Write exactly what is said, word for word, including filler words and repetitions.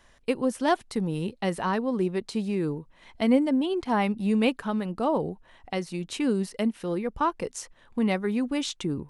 It was left to me, as I will leave it to you, and in the meantime you may come and go, as you choose, and fill your pockets, whenever you wish to.